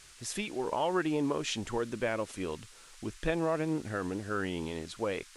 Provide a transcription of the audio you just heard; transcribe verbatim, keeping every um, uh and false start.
His feet were already in motion toward the battlefield, with Penrod and Herman hurrying in his wake.